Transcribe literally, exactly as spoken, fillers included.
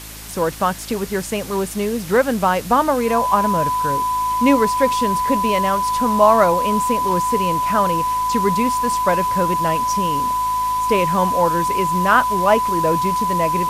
Sword Fox two with your Saint Louis news, driven by Bomarito Automotive Group. New restrictions could be announced tomorrow in Saint Louis City and County to reduce the spread of COVID nineteen. Stay-at-home orders is not likely, though, due to the negative